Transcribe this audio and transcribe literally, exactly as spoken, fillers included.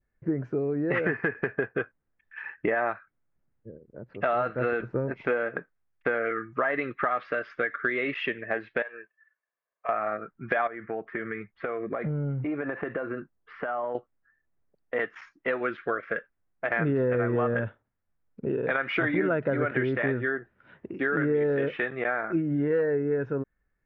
I think so. Yeah. Yeah. Yeah, that's what's Uh, up. That's the what's up. the the writing process, the creation has been uh valuable to me. So like Mm. even if it doesn't sell, it's it was worth it. And and Yeah, I love it. yeah, yeah. And I'm sure I feel you like as you a understand creative, you're you're a yeah, musician, yeah. yeah, yeah. So